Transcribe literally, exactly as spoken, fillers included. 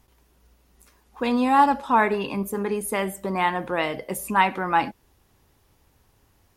When you're at a party and somebody says banana bread, a sniper might